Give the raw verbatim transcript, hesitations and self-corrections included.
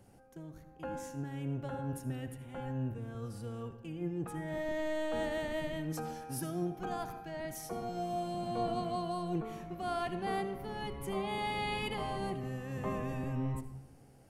Toch is mijn band met hem wel zo intens. Zo'n prachtpersoon, warm en vertederend.